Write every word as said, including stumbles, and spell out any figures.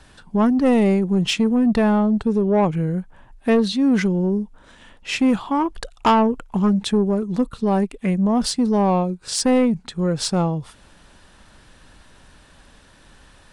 One day when she went down to the water, as usual, she hopped out onto what looked like a mossy log, saying to herself,